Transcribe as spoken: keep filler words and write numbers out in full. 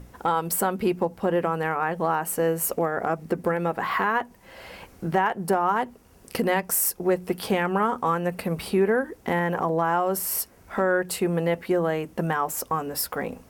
Um, some people put it on their eyeglasses or uh, the brim of a hat. That dot connects with the camera on the computer and allows her to manipulate the mouse on the screen.